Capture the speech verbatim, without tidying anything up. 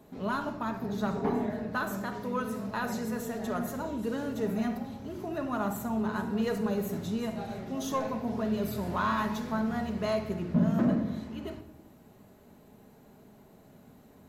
lá no Parque do Japão, das quatorze às dezessete horas. Será um grande evento em comemoração mesmo a esse dia, com show com a Companhia Soulard, com a Nani Becker e banda.